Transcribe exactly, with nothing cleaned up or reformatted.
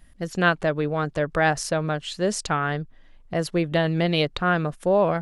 It's not that we want their breasts so much this time, as we've done many a time afore.